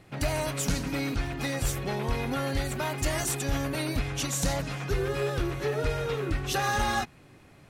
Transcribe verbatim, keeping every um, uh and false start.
Dance with me, this woman is my destiny. She said, ooh, ooh, shut up.